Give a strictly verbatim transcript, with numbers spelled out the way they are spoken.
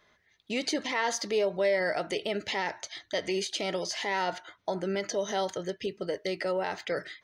YouTube has to be aware of the impact that these channels have on the mental health of the people that they go after